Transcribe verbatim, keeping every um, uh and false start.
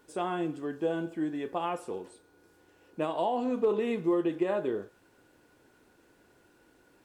Signs were done through the apostles. Now all who believed were together.